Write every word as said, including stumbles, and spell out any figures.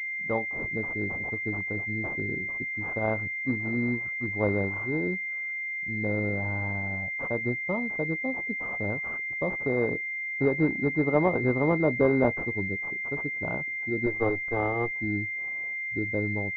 Donc, là, c'est c'est sûr que les États-Unis, c'est c'est plus cher y vivre, y voyager. Mais euh, ça dépend, ça dépend ce que tu cherches. Je pense que il y a des, il y a des vraiment, il y a vraiment de la belle nature au Mexique, ça c'est clair. Puis il y a des volcans, puis des belles montagnes.